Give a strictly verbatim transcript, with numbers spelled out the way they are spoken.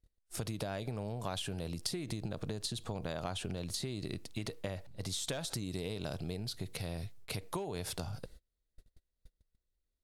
fordi der er ikke nogen rationalitet i den, og på det her tidspunkt er rationalitet et, et af, af de største idealer, et menneske kan, kan gå efter.